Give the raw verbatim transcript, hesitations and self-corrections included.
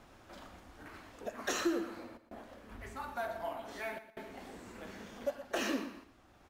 It's not that hard, yeah?